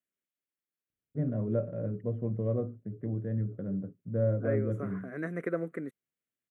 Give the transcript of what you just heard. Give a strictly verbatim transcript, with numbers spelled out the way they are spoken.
لوجين او لا الباسورد غلط تكتبه تاني والكلام ده ده بقى ايوه بيبقى صح، فين؟ يعني احنا كده ممكن